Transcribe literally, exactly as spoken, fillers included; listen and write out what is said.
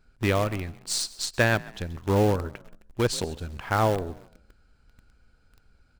The audience stamped and roared, whistled and howled.